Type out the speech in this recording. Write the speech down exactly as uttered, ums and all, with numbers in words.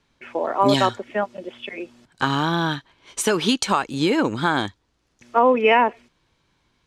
for, all yeah. about the film industry. Ah, so he taught you, huh? Oh, yes.